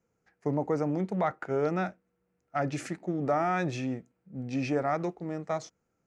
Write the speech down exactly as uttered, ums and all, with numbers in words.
Foi uma coisa muito bacana a dificuldade de gerar documentação.